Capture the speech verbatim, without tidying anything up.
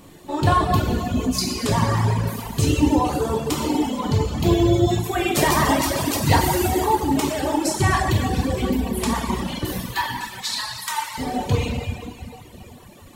不到一起来，寂寞和孤独不会再，让夜空留下一片云彩。